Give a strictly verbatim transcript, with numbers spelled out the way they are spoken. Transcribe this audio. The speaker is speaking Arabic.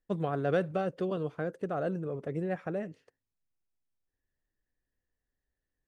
خد معلبات بقى، تون وحاجات كده، على الاقل نبقى متاكدين ان هي حلال.